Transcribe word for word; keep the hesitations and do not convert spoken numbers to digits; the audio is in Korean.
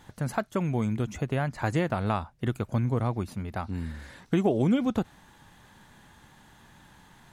같은 사적 모임도 최대한 자제해달라 이렇게 권고를 하고 있습니다. 음. 그리고 오늘부터